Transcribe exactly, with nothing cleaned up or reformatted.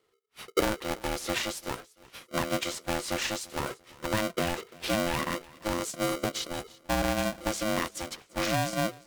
Это существо. Магическое существо. Вампир, химера, голосной лучник, уровень восемнадцать. Жизнь.